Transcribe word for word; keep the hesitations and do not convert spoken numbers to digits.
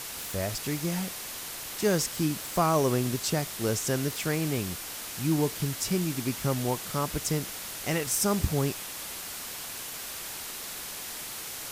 Faster yet? Just keep following the checklist and the training. You will continue to become more competent, and at some point,